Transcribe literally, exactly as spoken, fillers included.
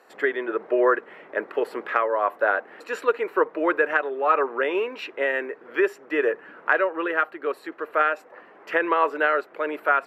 straight into the board and pull some power off that. Just looking for a board that had a lot of range, and this did it. I don't really have to go super fast. ten miles an hour is plenty fast